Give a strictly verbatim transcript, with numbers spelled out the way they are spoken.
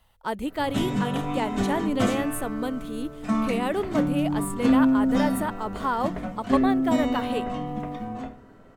अधिकारी आणि त्यांच्या निर्णयांसंबंधी खेळाडूंमध्ये असलेला आदराचा अभाव अपमानकारक आहे.